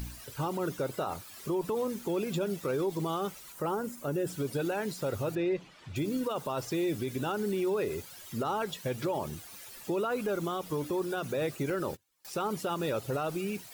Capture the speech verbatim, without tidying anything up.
અથામણ કરતા proton collision પ્રયોગમાં France અને સ્વિટ્ઝરલેન્ડ સરહદે જીનીવા પાસે વિજ્ઞાનીઓએ લાર્જ હેડ્રોન કોલાઇડરમાં પ્રોટોનના બે કિરણો સામસામે અથડાવી